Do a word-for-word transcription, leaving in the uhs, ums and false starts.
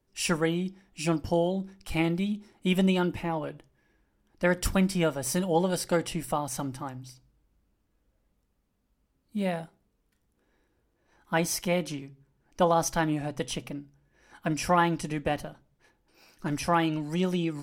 Cherie, Jean-Paul, Candy, even the unpowered. There are twenty of us, and all of us go too far sometimes. Yeah. I scared you the last time you heard the chicken. I'm trying to do better. I'm trying really,